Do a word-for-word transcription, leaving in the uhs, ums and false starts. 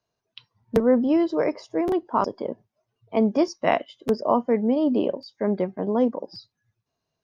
The reviews were extremely positive, and Dispatched was offered many deals from different labels.